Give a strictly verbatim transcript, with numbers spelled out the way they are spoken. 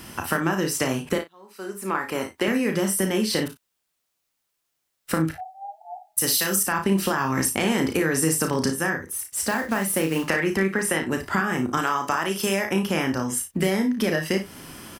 for Mother's Day, then Whole Foods Market. They're your destination. From to show-stopping flowers and irresistible desserts. Start by saving thirty-three percent with Prime on all body care and candles. Then get a fifty